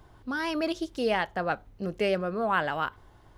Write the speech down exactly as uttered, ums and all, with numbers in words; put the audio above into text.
ไม่ไม่ได้ขี้เกียจแต่แบบหนูเตรียมไว้เมื่อวานแล้วอะ